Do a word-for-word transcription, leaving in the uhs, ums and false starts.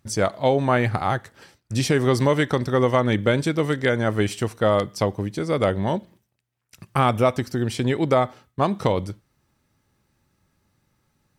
Oh My Hack. Dzisiaj w rozmowie kontrolowanej będzie do wygrania wejściówka całkowicie za darmo. A dla tych, którym się nie uda, mam kod.